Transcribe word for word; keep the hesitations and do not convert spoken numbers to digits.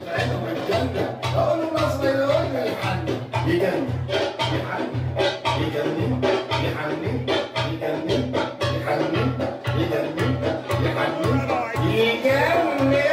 لانه بتجنن، اقول المصري يقول لي يحنن يجنن يحنن يجنن يحنن يجنن يحنن يجنن يحنن يجنن